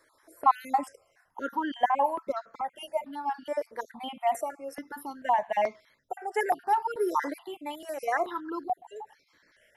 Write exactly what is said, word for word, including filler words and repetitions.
Fast और वो loud party करने वाले गाने वैसा म्यूजिक पसंद आता है, पर मुझे लगता है वो रियलिटी नहीं है यार। हम लोगों को